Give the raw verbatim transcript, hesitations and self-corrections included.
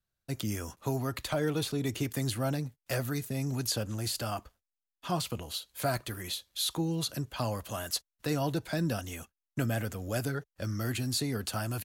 Like you, who work tirelessly to keep things running, everything would suddenly stop. Hospitals, factories, schools, and power plants, they all depend on you. No matter the weather, emergency, or time of